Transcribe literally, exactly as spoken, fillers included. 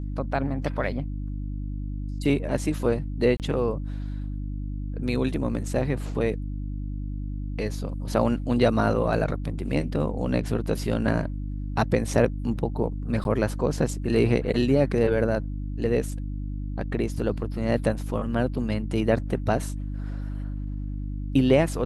totalmente por ella. Sí, así fue. De hecho, mi último mensaje fue eso, o sea, un, un llamado al arrepentimiento, una exhortación a, a pensar un poco mejor las cosas. Y le dije, el día que de verdad le des a Cristo la oportunidad de transformar tu mente y darte paz, y leas